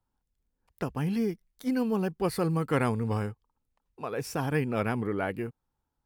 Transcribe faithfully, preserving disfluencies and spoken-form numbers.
तपाईँले किन मलाई पसलमा कराउनुभयो? मलाई साह्रै नराम्रो लाग्यो।